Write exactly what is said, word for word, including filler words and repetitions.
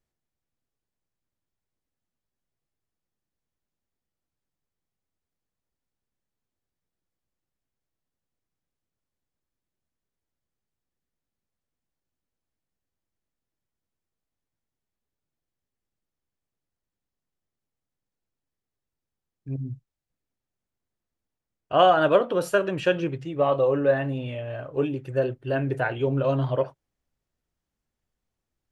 مم. اه انا برضه بستخدم شات جي بي تي، بقعد اقول له يعني آه، قول لي كده البلان بتاع اليوم لو انا هروح.